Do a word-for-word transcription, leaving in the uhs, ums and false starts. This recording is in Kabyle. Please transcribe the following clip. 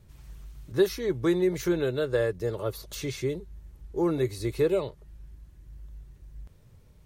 D acu yewwin imcunen ad ɛeddin ɣef teqcicin, ur negzi kra?